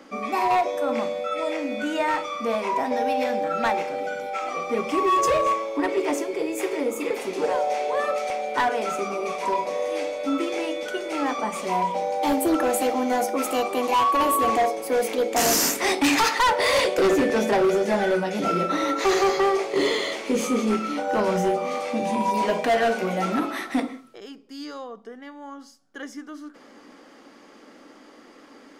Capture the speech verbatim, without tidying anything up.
Nada como un día de editando vídeos normal y corriente. ¿Pero qué biches? ¿Una aplicación que dice predecir el futuro? ¿What? A ver, señorito, dime qué me va a pasar. En cinco segundos usted tendrá trescientos suscriptores. trescientos traviesos, no me lo imagino yo. Sí, sí, como si y los perros vuelan, ¿no? Ey, tío, tenemos trescientos suscriptores.